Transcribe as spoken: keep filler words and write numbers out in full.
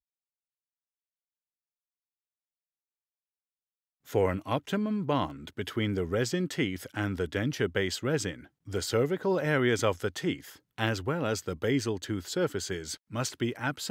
For an optimum bond between the resin teeth and the denture base resin, the cervical areas of the teeth, as well as the basal tooth surfaces, must be absolutely